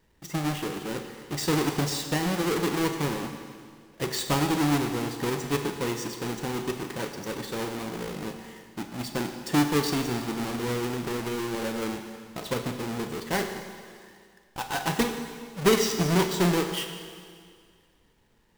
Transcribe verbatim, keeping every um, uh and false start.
T V shows, right, is so that we can spend a little bit more time expanding the universe, going to different places, spending time with different characters, like we saw with The Mandalorian. We, we spent two full seasons with The Mandalorian and Grogu and whatever, and that's why people love those characters. I, I think this is not so much